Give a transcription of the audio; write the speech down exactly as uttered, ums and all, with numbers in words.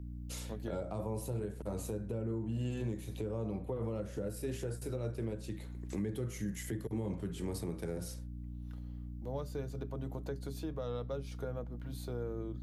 Okay. Euh, avant ça, j'avais fait un set d'Halloween, et cetera. Donc ouais, voilà, je suis assez, je suis assez dans la thématique. Mais toi, tu, tu fais comment un peu? Dis-moi, ça m'intéresse. Bon, ouais, c'est, ça dépend du contexte aussi. Bah, à la base, je suis quand même un peu plus euh,